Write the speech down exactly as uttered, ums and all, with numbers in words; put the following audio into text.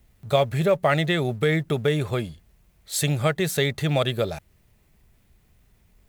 ଗଭୀର ପାଣିରେ ଉବେଇ ଟୁବେଇ ହୋଇ, ସିଂହଟି ସେଇଠି ମରିଗଲା ।